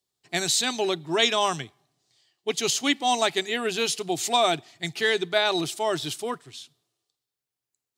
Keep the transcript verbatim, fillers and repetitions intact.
and assemble a great army, which will sweep on like an irresistible flood and carry the battle as far as his fortress.